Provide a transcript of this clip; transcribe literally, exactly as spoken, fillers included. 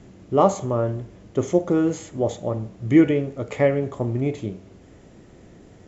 Last month, the focus was on building a caring community.